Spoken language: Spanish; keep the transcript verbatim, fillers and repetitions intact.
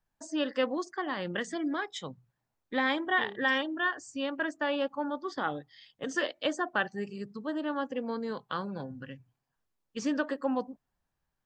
Si el que busca a la hembra es el macho. La hembra, Sí. la hembra siempre está ahí, es como tú sabes. Entonces, esa parte de que tú pedirle matrimonio a un hombre, yo siento que como